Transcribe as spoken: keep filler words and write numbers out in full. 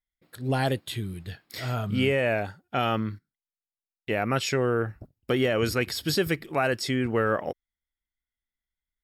latitude. Um, yeah. Um, yeah, I'm not sure. But yeah, it was like specific latitude where